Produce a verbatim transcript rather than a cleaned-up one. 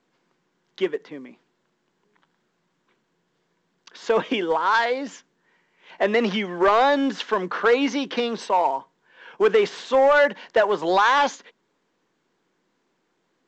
Give it to me. So he lies, and then he runs from crazy King Saul with a sword that was last